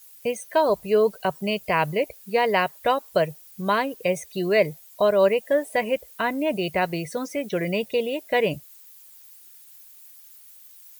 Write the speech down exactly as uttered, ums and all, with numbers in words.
इसका उपयोग अपने टैबलेट या लैपटॉप पर माई एस क्यू एल और ओरेकल सहित अन्य डेटाबेसों से जुड़ने के लिए करें।